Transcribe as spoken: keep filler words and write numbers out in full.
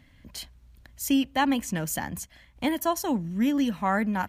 See, that makes no sense. And it's also really hard not